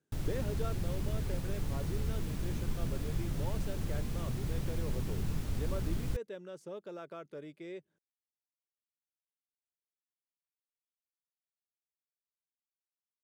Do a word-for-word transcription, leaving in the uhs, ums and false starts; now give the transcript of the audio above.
બે હજાર નવમાં તેમણે ફાઝિલના નિર્દેશનમાં બનેલી બોસ એન્ડ કેટમાં અભિનય કર્યો હતો, જેમાં દિલીપે તેમના સહકલાકાર તરીકે